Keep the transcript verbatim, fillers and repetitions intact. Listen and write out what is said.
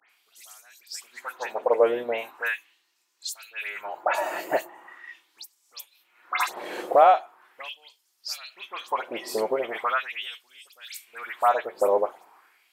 anche se così facciamo probabilmente spanderemo tutto. Qua dopo sarà tutto sportissimo, quindi ricordate che viene pulito, devo rifare questa roba.